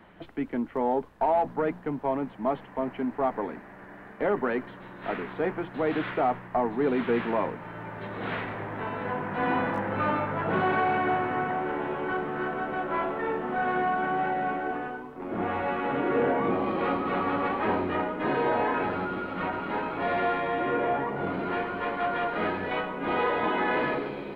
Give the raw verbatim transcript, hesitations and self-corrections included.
must be controlled, all brake components must function properly. Air brakes are the safest way to stop a really big load.